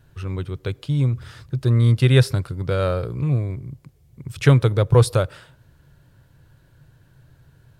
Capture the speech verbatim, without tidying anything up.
должен быть вот таким. Это неинтересно, когда, ну, в чем тогда просто